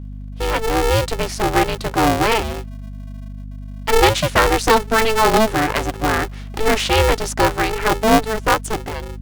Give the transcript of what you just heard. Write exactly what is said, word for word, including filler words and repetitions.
He had no need to be so ready to go away. And then she found herself burning all over, as it were, in her shame at discovering how bold her thoughts had been.